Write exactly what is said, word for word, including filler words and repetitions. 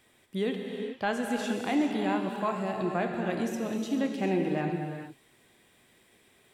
spielt, da sie sich schon einige Jahre vorher in Valparaíso in Chile kennengelernt haben.